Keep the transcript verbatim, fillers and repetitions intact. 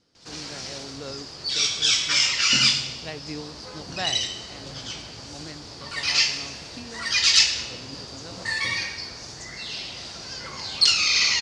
Dat vinden wij heel leuk. Wij wilden er nog bij. En op het moment dat we haar dan aan het vieren, dan moet het dan wel.